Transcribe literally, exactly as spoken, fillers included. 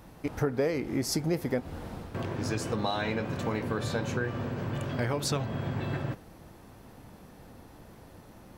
per day is significant. Is this the mine of the twenty-first century? I hope so.